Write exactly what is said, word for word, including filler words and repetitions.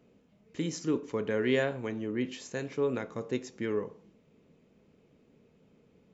Please Look For Daria when YOU REACH Central Narcotics Bureau